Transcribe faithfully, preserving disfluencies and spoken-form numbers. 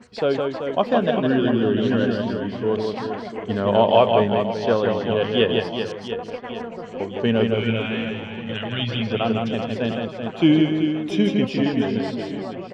So, so, so I found that really, really interesting because, you know, I, I've been selling, yeah, yes, yes, yes, yes, been over, you know, reasons that under ten percent to, to consumers